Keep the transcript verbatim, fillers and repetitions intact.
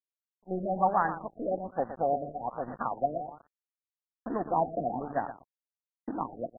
มีเมื่อวานเขาเพื่อนผมโทรมาหาผมถามว่าสรุปการแต่งมึงอะที่ไหนอะ